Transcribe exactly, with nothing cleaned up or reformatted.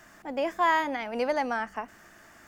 สวัสดีค่ะไหนวันนี้เป็นอะไรมาคะ